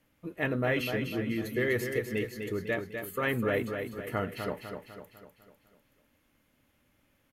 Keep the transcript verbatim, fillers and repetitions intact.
Animation will use various techniques to adapt the frame rate to the current shot.